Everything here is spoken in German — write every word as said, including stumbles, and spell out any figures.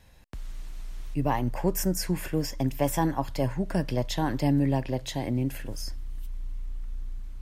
Über einen kurzen Zufluss entwässern auch der Hooker-Gletscher und der Müller-Gletscher in den Fluss.